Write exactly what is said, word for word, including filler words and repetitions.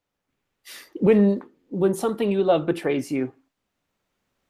When when something you love betrays you,